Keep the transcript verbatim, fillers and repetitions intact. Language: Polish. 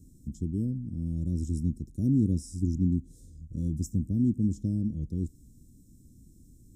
u Ciebie, raz, że z notatkami, raz z różnymi występami i pomyślałem, o, to jest